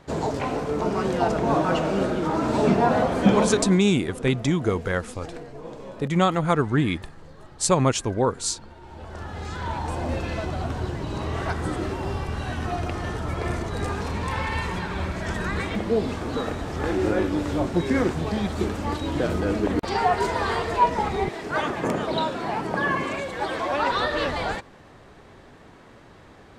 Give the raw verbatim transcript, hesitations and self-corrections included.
What is it to me if they do go barefoot? They do not know how to read. So much the worse.